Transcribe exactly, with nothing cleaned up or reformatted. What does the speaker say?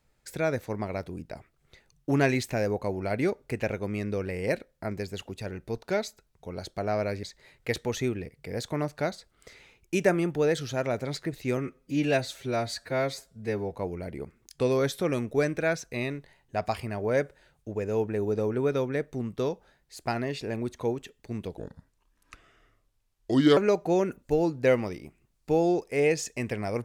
extra de forma gratuita. Una lista de vocabulario que te recomiendo leer antes de escuchar el podcast, con las palabras que es posible que desconozcas. Y también puedes usar la transcripción y las flashcards de vocabulario. Todo esto lo encuentras en la página web doble u doble u doble u punto spanish language coach punto com. Hoy hablo con Paul Dermody. Paul es entrenador